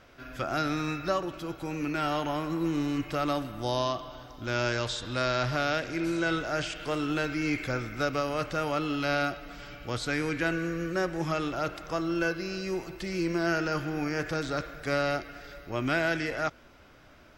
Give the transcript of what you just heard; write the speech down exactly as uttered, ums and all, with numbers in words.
فأنذرتكم نارا تلظى لا يصلاها إلا الأشقى الذي كذب وتولى وسيجنبها الأتقى الذي يؤتي ماله يتزكى وما لأحد